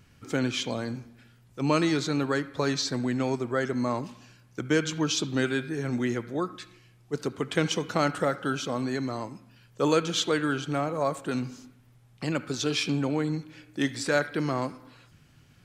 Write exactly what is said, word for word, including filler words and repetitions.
the finish line. The money is in the right place and we know the right amount. The bids were submitted and we have worked with the potential contractors on the amount. The legislator is not often in a position knowing the exact amount